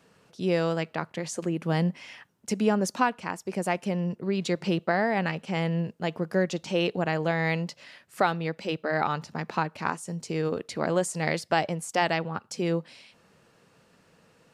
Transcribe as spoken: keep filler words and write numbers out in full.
you, like Doctor Salidwin, to be on this podcast because I can read your paper and I can like regurgitate what I learned from your paper onto my podcast and to, to our listeners. But instead, I want to